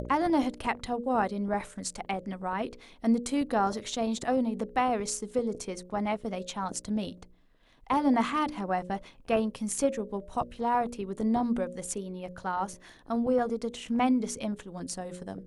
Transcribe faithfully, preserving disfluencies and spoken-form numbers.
Eleanor had kept her word in reference to Edna Wright, and the two girls exchanged only the barest civilities whenever they chanced to meet. Eleanor had, however, gained considerable popularity with a number of the senior class and wielded a tremendous influence over them.